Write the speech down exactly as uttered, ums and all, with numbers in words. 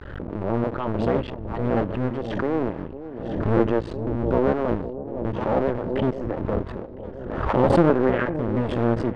normal conversation, and you're like, you're just screaming, you're just belittling. There's all different pieces that go to it. Also with reactive, you should see